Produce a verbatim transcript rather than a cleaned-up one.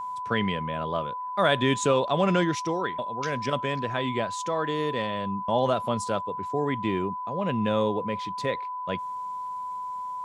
It's premium, man. I love it. All right, dude. So I want to know your story. We're going to jump into how you got started and all that fun stuff. But before we do, I want to know what makes you tick. Like,